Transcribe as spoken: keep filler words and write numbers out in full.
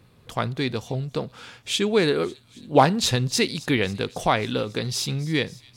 团队的轰动，是为了完成这一个人的快乐跟心愿，